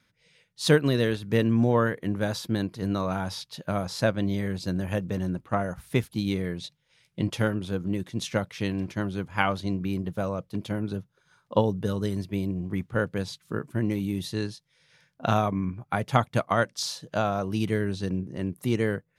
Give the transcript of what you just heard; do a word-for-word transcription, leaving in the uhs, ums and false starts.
Certainly, there's been more investment in the last uh, seven years than there had been in the prior fifty years in terms of new construction, in terms of housing being developed, in terms of old buildings being repurposed for, for new uses. Um, I talked to arts uh, leaders and, and theater